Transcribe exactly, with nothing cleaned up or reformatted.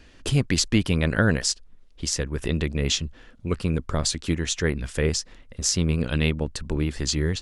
"Can't be speaking in earnest," he said with indignation, looking the prosecutor straight in the face and seeming unable to believe his ears.